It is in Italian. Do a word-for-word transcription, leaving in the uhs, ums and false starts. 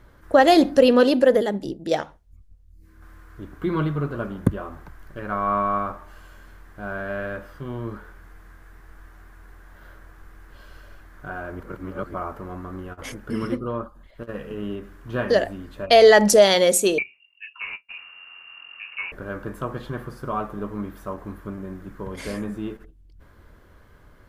Qual è il primo libro della Bibbia? Il primo libro della Bibbia era... eh, fu- eh, mi, mi l'ho imparato, mamma mia. Il primo libro è, è Allora, Genesi, cioè, è la Genesi. eh, pensavo che ce ne fossero altri, dopo mi stavo confondendo, dico Genesi.